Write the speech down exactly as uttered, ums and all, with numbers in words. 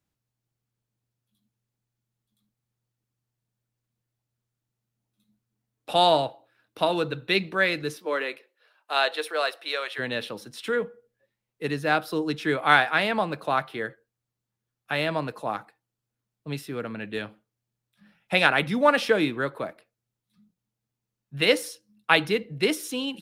Paul, Paul with the big brain this morning. Uh, just realized P O is your initials. It's true. It is absolutely true. All right. I am on the clock here. I am on the clock. Let me see what I'm going to do. Hang on. I do want to show you real quick. This, I did this scene.